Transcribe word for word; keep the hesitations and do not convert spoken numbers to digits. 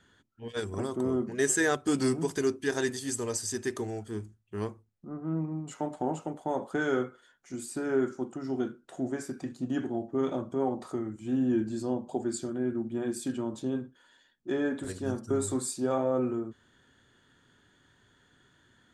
Ouais, Un voilà quoi. peu. On essaie un peu de Mhm. porter notre pierre à l'édifice dans la société comme on peut, tu vois? Mhm, je comprends, je comprends. Après, euh, tu sais, il faut toujours être- trouver cet équilibre un peu, un peu entre vie, euh, disons, professionnelle ou bien estudiantine et tout ce qui est un peu Exactement. social.